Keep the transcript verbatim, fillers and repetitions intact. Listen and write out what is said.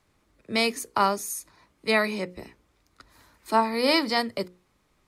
makes us very happy. فهر evden